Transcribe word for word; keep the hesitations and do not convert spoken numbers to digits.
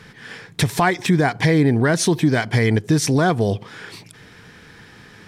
to fight through that pain and wrestle through that pain at this level,